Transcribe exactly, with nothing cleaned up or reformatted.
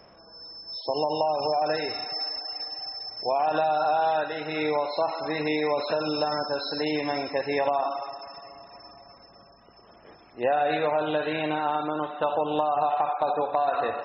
صلى الله عليه وعلى آله وصحبه وسلم تسليما كثيرا. يا أيها الذين آمنوا اتقوا الله حق تقاته